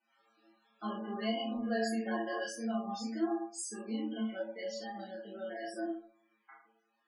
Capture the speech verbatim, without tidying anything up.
El poder i complexitat de la seva música sovint reflecteixen la naturalesa.